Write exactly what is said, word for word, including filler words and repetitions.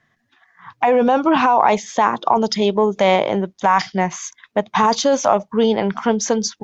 I remember how I sat on the table there in the blackness, with patches of green and crimson swirling.